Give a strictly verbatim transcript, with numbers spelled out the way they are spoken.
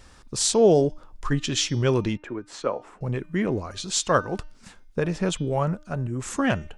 The soul preaches humility to itself when it realizes, startled, that it has won a new friend.